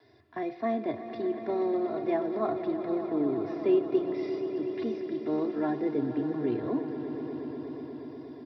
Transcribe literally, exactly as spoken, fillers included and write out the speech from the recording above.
I find that people, there are a lot of people who say things to please people rather than being real.